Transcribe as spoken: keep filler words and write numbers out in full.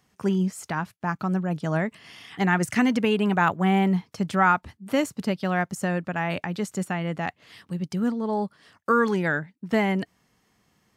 Glee stuff back on the regular. And I was kind of debating about when to drop this particular episode, but I, I just decided that we would do it a little earlier than